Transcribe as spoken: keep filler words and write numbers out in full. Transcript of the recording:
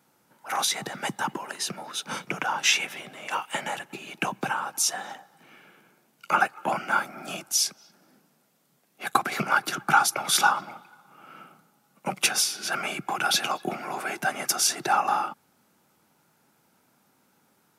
Rozjede metabolismus, dodá živiny a energii do práce. Ale ona nic. Jako bych mlátil prázdnou slámu. Občas se mi jí podařilo umluvit a něco si dala.